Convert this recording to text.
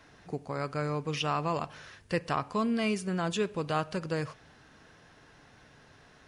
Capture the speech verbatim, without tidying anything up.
koja ga je obožavala, te tako ne iznenađuje podatak da je